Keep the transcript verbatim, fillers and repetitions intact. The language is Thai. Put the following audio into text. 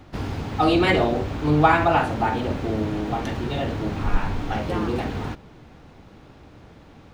เอางี้ไหมเดี๋ยวมึงว่างเวลาสัปดาห์นี้เดี๋ยวกูวันอาทิตย์ก็ได้เดี๋ยวกูพาไปดูด้วยกัน